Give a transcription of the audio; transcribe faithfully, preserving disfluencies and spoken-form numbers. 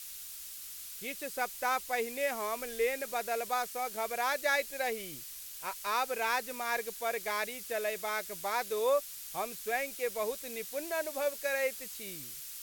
किछु सप्ताह पहिने हम लेन बदलबासँ घबरा जाइत रही आ आब राजमार्ग पर गाड़ी चलयबाक बादो हम स्वयंकेँ बहुत निपुण अनुभव करैत छी।